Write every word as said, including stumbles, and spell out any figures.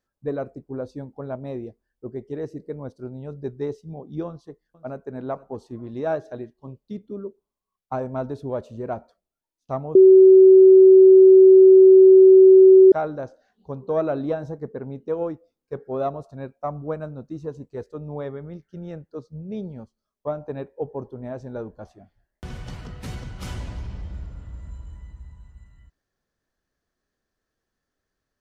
de la articulación con la media, lo que quiere decir que nuestros niños de décimo y once van a tener la posibilidad de salir con título, además de su bachillerato. Estamos Caldas con toda la alianza que permite hoy que podamos tener tan buenas noticias y que estos nueve mil quinientos niños puedan tener oportunidades en la educación.